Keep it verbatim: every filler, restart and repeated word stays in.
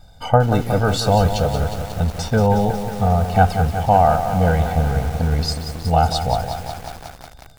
hardly ever saw each other until uh, Catherine Parr married Henry, Henry's last wife.